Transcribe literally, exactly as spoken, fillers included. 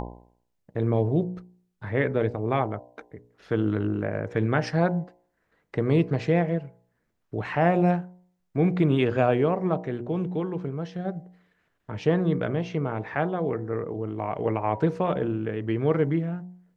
الموهوب هيقدر يطلع لك في ال- في المشهد كمية مشاعر وحالة، ممكن يغير لك الكون كله في المشهد عشان يبقى ماشي مع الحالة وال- والع- والعاطفة اللي بيمر بيها